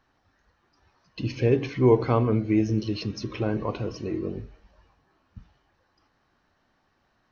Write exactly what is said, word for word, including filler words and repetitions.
Die Feldflur kam im Wesentlichen zu Klein Ottersleben.